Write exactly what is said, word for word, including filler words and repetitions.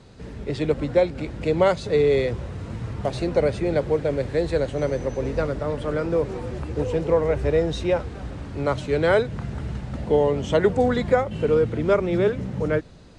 Es el hospital que, que más eh, pacientes recibe en la puerta de emergencia en la zona metropolitana. Estamos hablando de un centro de referencia nacional con salud pública, pero de primer nivel, con